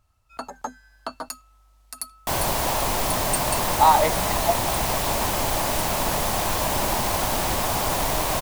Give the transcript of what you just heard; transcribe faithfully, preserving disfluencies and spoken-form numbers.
Ah, es